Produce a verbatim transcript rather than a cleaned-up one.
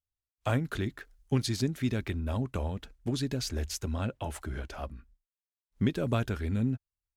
Ein Klick und Sie sind wieder genau dort, wo Sie das letzte Mal aufgehört haben. Mitarbeiterinnen